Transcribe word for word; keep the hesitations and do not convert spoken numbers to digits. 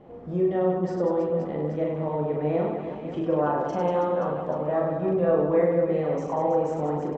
You know who's going and getting home your mail. If you go out of town or whatever, you know where your mail is always going to be.